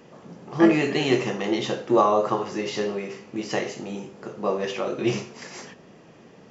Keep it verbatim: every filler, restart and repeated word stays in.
Who do you think you can manage a two hour conversation with besides me but we're struggling